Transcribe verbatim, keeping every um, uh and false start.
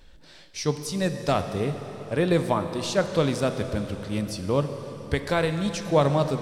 și obține date relevante și actualizate pentru clienții lor, pe care nici cu o armată